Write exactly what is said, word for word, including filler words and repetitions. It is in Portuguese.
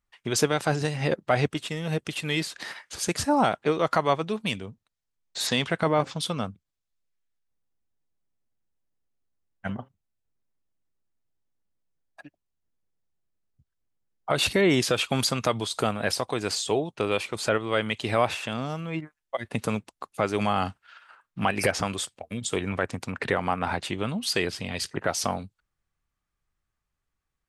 E você vai fazer, re- vai repetindo, repetindo isso. Só sei que, sei lá, eu acabava dormindo. Sempre acabava funcionando. É, ma- Acho que é isso. Acho que como você não tá buscando, é só coisas soltas, acho que o cérebro vai meio que relaxando e vai tentando fazer uma, uma ligação dos pontos, ou ele não vai tentando criar uma narrativa. Eu não sei, assim, a explicação.